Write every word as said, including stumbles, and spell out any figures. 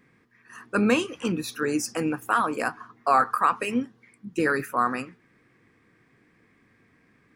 The main industries in Nathalia are cropping, dairy farming.